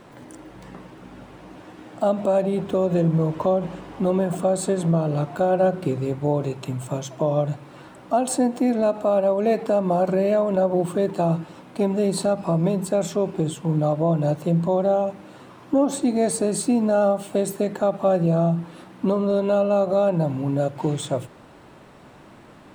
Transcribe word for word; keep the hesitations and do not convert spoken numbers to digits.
Amparito del meu cor, no me faces mala cara, que de vore te'n fas por. Al sentir la parauleta m'arrea una bufeta que em deixa pa menjar sopes una bona temporada. No sigues aixina, fes-te cap allà, no em dóna la gana amb una cosa.